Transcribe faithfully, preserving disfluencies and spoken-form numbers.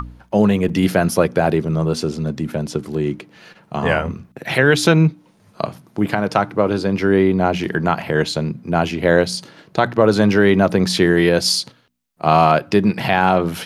owning a defense like that, even though this isn't a defensive league. Um, yeah. Harrison, uh, we kind of talked about his injury. Najee, or not Harrison, Najee Harris talked about his injury. Nothing serious. Uh, didn't have